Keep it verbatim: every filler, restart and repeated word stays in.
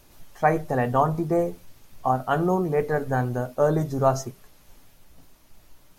Trithelodontidae are unknown later than the Early Jurassic.